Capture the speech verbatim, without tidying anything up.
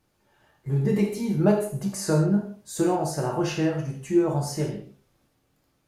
Le détective Matt Dixon se lance à la recherche du tueur en série.